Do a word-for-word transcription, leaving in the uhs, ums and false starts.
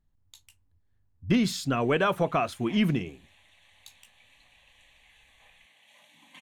Dis na weather forecast for evening.